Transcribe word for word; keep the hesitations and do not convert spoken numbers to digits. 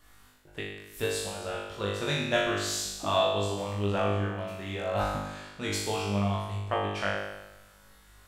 I think this one is out of place. I think Nevers uh, was the one who was out here when the uh, when the explosion went off. He probably tried